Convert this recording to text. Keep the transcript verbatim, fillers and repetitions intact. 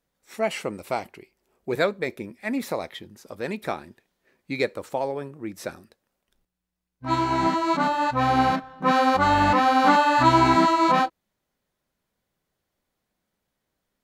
Fresh from the factory, without making any selections of any kind, you get the following reed sound.